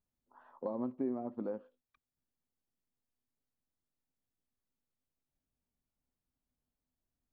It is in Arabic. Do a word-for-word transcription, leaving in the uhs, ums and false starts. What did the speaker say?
وعملت ايه معاه في الاخر؟